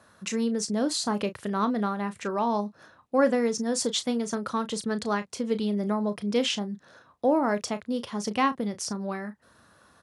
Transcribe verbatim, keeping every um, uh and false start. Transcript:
Dream is no psychic phenomenon after all, or there is no such thing as unconscious mental activity in the normal condition, or our technique has a gap in it somewhere.